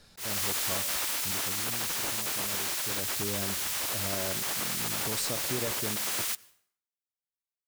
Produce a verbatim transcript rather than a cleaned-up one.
Nem, hogyha mondjuk az immunsuppressziót követően e, rosszat érek, én